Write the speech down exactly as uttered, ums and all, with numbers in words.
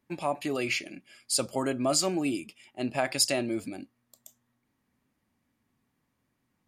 population supported Muslim League and Pakistan Movement.